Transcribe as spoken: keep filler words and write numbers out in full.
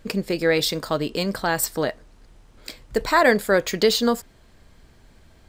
configuration called the in-class flip. The pattern for a traditional